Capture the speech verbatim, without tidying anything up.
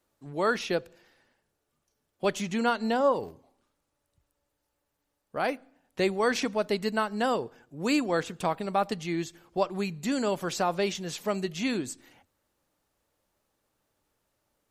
worship what you do not know. Right? They worship what they did not know. We worship, talking about the Jews, what we do know, for salvation is from the Jews.